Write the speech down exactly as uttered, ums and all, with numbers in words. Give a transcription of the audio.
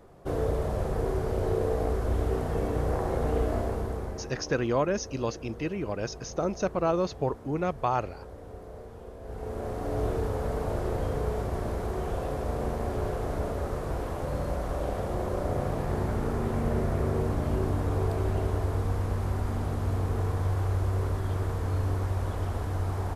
Los exteriores y los interiores están separados por una barra.